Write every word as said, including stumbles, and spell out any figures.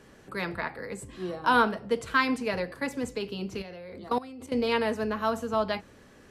graham crackers. Yeah. Um, the time together, Christmas baking together, yeah. going to Nana's when the house is all decorated.